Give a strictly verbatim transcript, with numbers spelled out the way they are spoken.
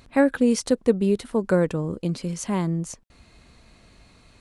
Heracles took the beautiful girdle into his hands.